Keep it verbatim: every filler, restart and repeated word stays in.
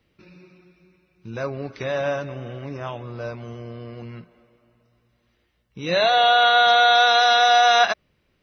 لو كانوا يعلمون. يا